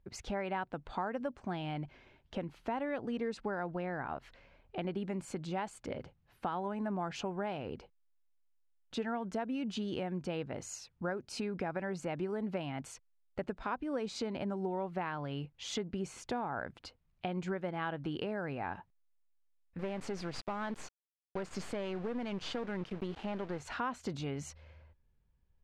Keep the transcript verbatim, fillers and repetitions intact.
groups carried out the part of the plan Confederate leaders were aware of, and had even suggested following the Marshall raid. General W G M Davis wrote to Governor Zebulon Vance that the population in the Laurel Valley should be starved and driven out of the area. Vance's response was to say women and children could be handled as hostages,